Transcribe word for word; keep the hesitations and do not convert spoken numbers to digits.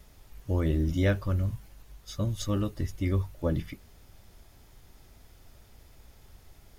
o el diácono son sólo testigos cualificados.